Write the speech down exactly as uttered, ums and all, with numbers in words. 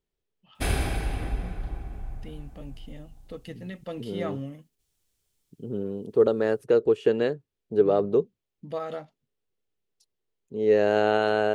तीन पंखियां तो कितने पंखियां हम्म हुए? हम्म थोड़ा मैथ्स का क्वेश्चन है, जवाब दो। बारह। यार